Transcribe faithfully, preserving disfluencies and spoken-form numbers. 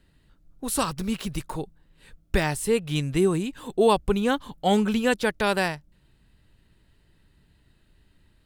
उस आदमी गी दिक्खो। पैसे गिनदे होई ओह् अपनियां औंगलियां चट्टा दा ऐ।